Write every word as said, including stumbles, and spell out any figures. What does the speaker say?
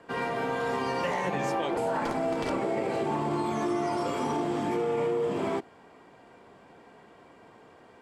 That is fucking...